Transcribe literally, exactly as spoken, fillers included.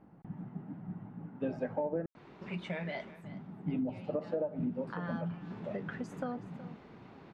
Desde joven picture of it. Y mostró ser habilidoso um, con la computadora. The crystal